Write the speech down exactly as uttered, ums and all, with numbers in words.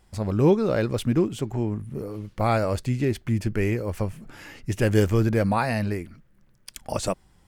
så var lukket, og alle var smidt ud, så kunne bare os D J's blive tilbage, og for, i stedet vi havde fået det der Maja-anlæg. Og så